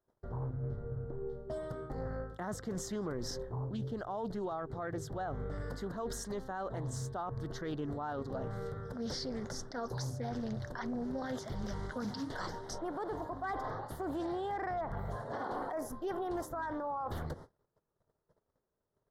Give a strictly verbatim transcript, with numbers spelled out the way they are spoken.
As consumers, we can all do our part as well to help sniff out and stop the trade in wildlife. We should stop selling animals and body parts. Не буду покупать сувениры с бивнями слонов.